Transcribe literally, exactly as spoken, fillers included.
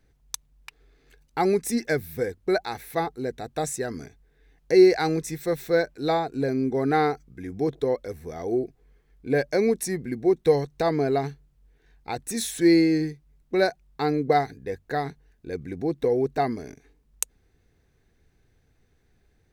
Aŋuti eve kple afã le tata sia me, eye aŋuti fefe la le ŋgɔ na blibotɔ eveawo. Le eŋuti blibotɔ tame la, ati sue kple aŋgba ɖeka le blibotɔwo tame.